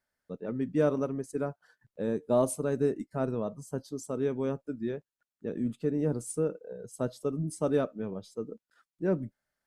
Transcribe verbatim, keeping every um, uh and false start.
Yani bir aralar mesela e, Galatasaray'da Icardi vardı. Saçını sarıya boyattı diye. Ya ülkenin yarısı e, saçlarını sarı yapmaya başladı. Ya